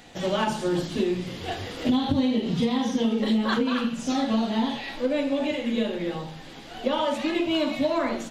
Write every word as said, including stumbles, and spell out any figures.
The last verse too. Not playing at the jazz note in that lead. Sorry about that. We're gonna, we'll get it together, y'all. Y'all, it's good to be in Florence.